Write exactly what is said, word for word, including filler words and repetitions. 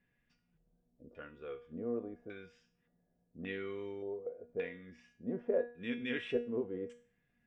in terms of new releases, new things, new shit, new new shit movies.